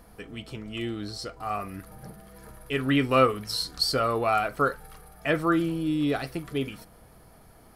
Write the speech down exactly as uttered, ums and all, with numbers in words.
that we can use, um, it reloads. So uh, for every, I think maybe